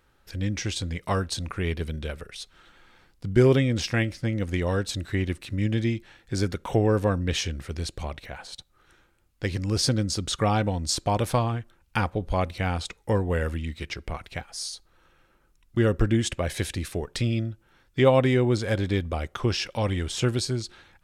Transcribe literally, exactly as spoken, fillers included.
with an interest in the arts and creative endeavors. The building and strengthening of the arts and creative community is at the core of our mission for this podcast. They can listen and subscribe on Spotify, Apple Podcast, or wherever you get your podcasts. We are produced by fifty fourteen. The audio was edited by Kush Audio Services,